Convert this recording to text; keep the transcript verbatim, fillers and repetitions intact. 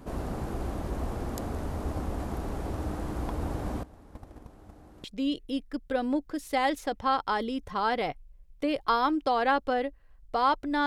दी इक प्रमुख सैलसफा आह्‌ली थाह्‌र ऐ ते आमतौरा पर पापनासम